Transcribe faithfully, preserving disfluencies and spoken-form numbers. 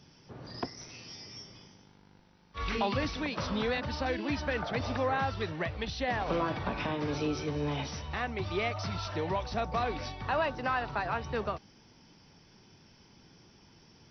On this week's new episode, we spend twenty-four hours with Rhett Michelle. The life back home is easier than this. And meet the ex who still rocks her boat. I won't deny the fact I've still got